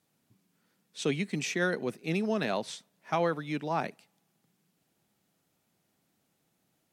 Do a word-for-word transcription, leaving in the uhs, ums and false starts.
So you can share it with anyone else however you'd like.